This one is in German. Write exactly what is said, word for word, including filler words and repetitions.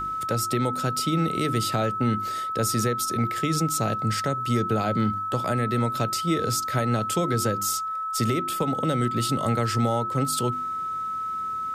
dass Demokratien ewig halten, dass sie selbst in Krisenzeiten stabil bleiben. Doch eine Demokratie ist kein Naturgesetz. Sie lebt vom unermüdlichen Engagement konstruktiv